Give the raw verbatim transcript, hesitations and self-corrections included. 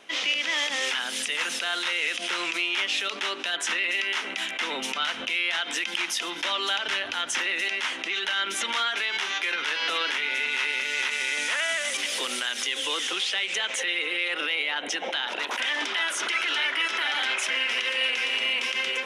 হাতের তালে তুমি এসো গো কাছে, তোমাকে আজ কিছু বলার আছে, দিল ডান্স মারে বুকের ভেতরে, কোনা যে বধু সাইজাছে রে আজ তারে ফ্যান্টাস্টিক লাগতাছে।